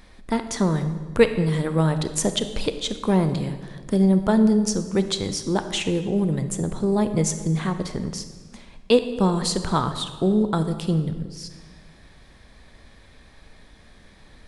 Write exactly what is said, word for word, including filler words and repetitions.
That time, Britain had arrived at such a pitch of grandeur that an abundance of riches, luxury of ornaments, and a politeness of inhabitants, it far surpassed all other kingdoms.